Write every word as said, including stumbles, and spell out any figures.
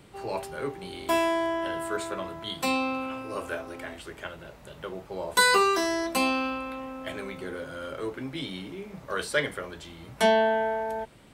pull off to the open E, and then first fret on the B. I love that, like actually kind of that, that double pull off. And then we go to uh, open B, or a second fret on the G.